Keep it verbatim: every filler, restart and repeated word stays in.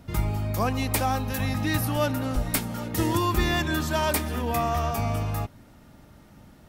Ogni tanto ridi suono, tu vieni già a trovare.